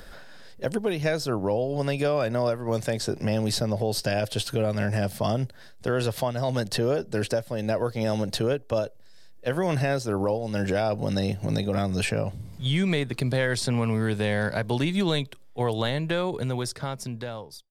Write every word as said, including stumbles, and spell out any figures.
everybody has their role when they go. I know everyone thinks that, man, we send the whole staff just to go down there and have fun. There is a fun element to it. There's definitely a networking element to it, but everyone has their role and their job when they when they go down to the show. You made the comparison when we were there. I believe you linked Orlando and the Wisconsin Dells.